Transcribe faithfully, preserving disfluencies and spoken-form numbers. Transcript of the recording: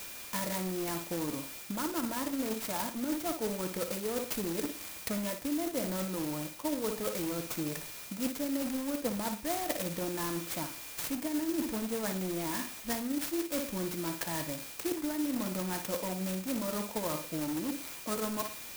Aranyakoro. Mama mar Lecha nochako wuotho e yor tir, to nyathine be noluwe kowuotho e yor tir. Gite ne giwuotho maber e dho nam cha. Sigana ni puonjowa niya, ranyisi e puonj makare. Kidwa ni mondo ng'ato ong'e gimoro koa kuomi, oromo